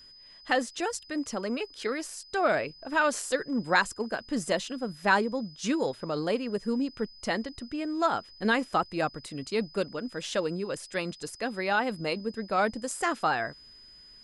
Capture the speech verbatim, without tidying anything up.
has just been telling me a curious story of how a certain rascal got possession of a valuable jewel from a lady with whom he pretended to be in love, and I thought the opportunity a good one for showing you a strange discovery I have made with regard to the sapphire."